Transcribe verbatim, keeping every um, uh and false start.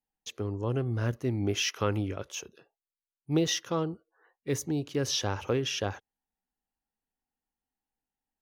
به عنوان مرد مشکانی یاد شده. مشکان اسم یکی از شهرهای شهر